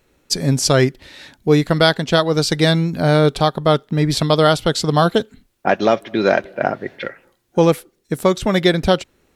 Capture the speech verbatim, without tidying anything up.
insight. Will you come back and chat with us again, uh, talk about maybe some other aspects of the market? I'd love to do that, uh, Victor. Well, if, if folks want to get in touch,